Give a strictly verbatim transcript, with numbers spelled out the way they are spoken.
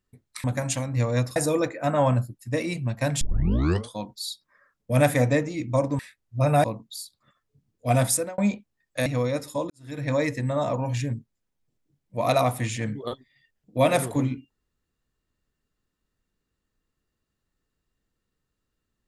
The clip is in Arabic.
ما كانش عندي هوايات. عايز اقول لك انا وانا في ابتدائي ما كانش عندي هوايات خالص، وانا في اعدادي برضو انا خالص، وانا في ثانوي أي هوايات خالص غير هوايه ان انا اروح جيم والعب في حلو الجيم. أوي. وانا في حلو أوي. كل